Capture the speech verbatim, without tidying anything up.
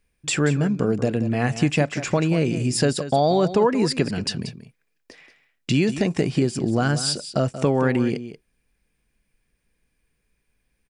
to remember that in Matthew chapter twenty-eight, he says, all authority is given unto me. Do you think that he has less authority